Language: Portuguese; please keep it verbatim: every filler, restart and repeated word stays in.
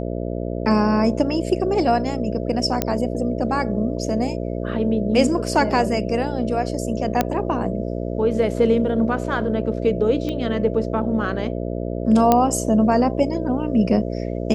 Ah, e também fica melhor, né, amiga? Porque na sua casa ia fazer muita bagunça, né? Ai, menino Mesmo do que sua casa céu. é grande, eu acho assim que ia dar trabalho. Pois é, você lembra no passado, né? Que eu fiquei doidinha, né? Depois pra arrumar, né? Nossa, não vale a pena não, amiga.